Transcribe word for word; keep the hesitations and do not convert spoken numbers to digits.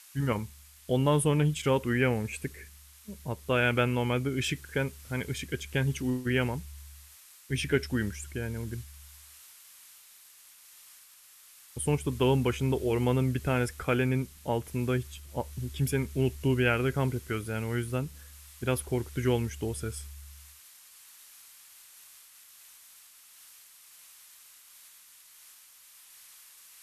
Bilmiyorum. Ondan sonra hiç rahat uyuyamamıştık. Hatta yani ben normalde ışıkken hani ışık açıkken hiç uyuyamam. Işık açık uyumuştuk yani o gün. Sonuçta dağın başında ormanın bir tanesi kalenin altında hiç kimsenin unuttuğu bir yerde kamp yapıyoruz yani o yüzden biraz korkutucu olmuştu o ses.